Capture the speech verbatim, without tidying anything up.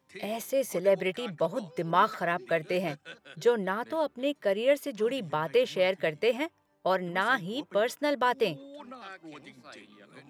ऐसे सेलिब्रिटी बहुत दिमाग खराब करते हैं जो ना तो अपने करियर से जुड़ी बातें शेयर करते हैं और ना ही पर्सनल बातें।